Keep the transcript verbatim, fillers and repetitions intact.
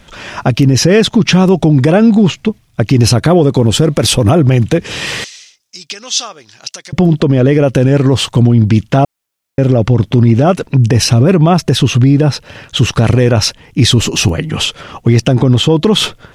a quienes he escuchado con gran gusto, a quienes acabo de conocer personalmente, y que no saben hasta qué punto me alegra tenerlos como invitados, tener la oportunidad de saber más de sus vidas, sus carreras y sus sueños. Hoy están con nosotros